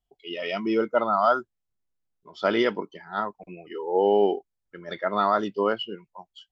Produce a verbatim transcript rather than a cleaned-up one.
porque ya habían vivido el carnaval, no salía porque, ajá, como yo, primer carnaval y todo eso, y entonces,